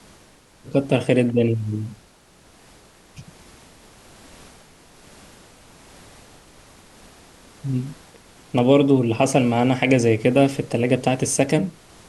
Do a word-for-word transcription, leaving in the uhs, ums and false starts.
كتر خير الدنيا. مم. احنا برضو اللي حصل معانا حاجة زي كده في التلاجة بتاعة السكن.